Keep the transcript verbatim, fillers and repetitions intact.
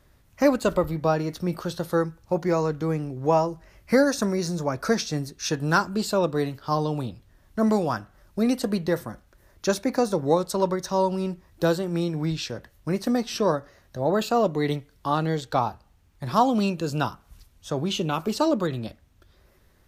Hey, what's up everybody? It's me, Christopher. Hope you all are doing well. Here are some reasons why Christians should not be celebrating Halloween. Number one, we need to be different. Just because the world celebrates Halloween doesn't mean we should. We need to make sure that what we're celebrating honors God. And Halloween does not. So we should not be celebrating it.